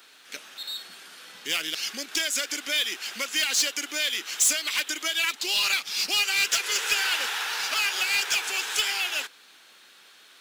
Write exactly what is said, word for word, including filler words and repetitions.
يعني ممتازة دربالي، ما تضيعش يا دربالي، سامح دربالي يلعب كورة والهدف الثالث، الهدف الثالث.